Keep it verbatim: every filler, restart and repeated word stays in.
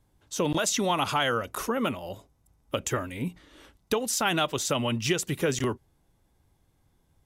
So unless you want to hire a criminal attorney, don't sign up with someone just because you're